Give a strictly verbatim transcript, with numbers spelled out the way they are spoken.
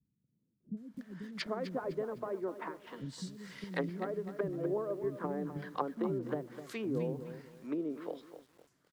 Try to identify your passions and try to spend more of your time on things that feel meaningful.